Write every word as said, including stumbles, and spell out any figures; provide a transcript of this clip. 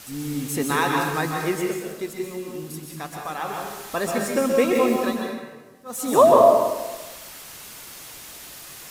de cenários, mas eles, porque eles têm um, um sindicato separado, parece que eles também vão entrar em... Então, assim, ó...